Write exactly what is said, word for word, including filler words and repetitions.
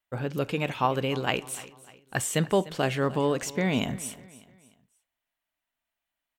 neighborhood looking at holiday lights. A simple, pleasurable experience.